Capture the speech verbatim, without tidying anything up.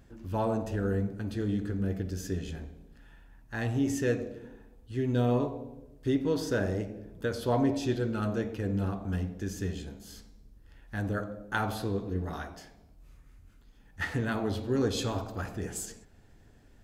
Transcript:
volunteering until you can make a decision. And he said, you know, people say that Swami Chidananda cannot make decisions. And they're absolutely right. And I was really shocked by this.